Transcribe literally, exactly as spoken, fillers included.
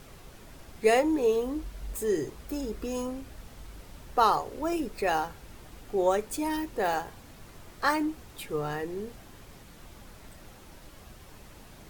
人民子弟兵，保卫着国家的安全。